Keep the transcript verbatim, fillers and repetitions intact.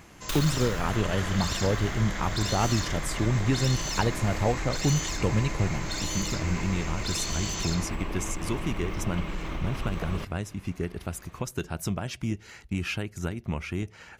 Unsere Radioreise macht heute in Abu Dhabi Station. Hier sind Alexander Tauscher und Dominik Kollmann. In so einem Emirat des Reichtums gibt es so viel Geld, dass man manchmal gar nicht weiß, wie viel Geld etwas gekostet hat. Zum Beispiel die Sheikh Zayed Moschee.